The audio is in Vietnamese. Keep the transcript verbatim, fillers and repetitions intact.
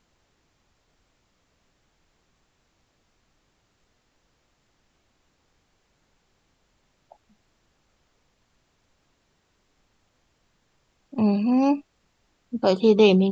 Ừ hứ. Vậy thì để mình